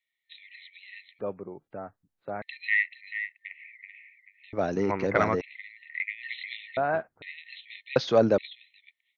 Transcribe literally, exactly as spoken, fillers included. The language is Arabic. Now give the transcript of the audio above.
قبر وبتاع ساعة عيب عليك عيب عليك. السؤال ده